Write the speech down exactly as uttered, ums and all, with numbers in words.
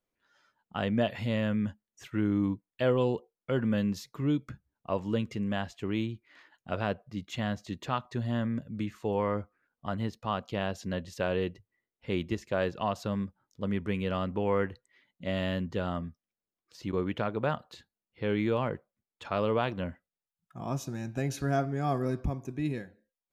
I met him through Errol Erdman's group of LinkedIn Mastery. I've had the chance to talk to him before on his podcast, and I decided, hey, this guy is awesome. Let me bring it on board and um, see what we talk about. Here you are, Tyler Wagner. Awesome, man. Thanks for having me on. Really pumped to be here.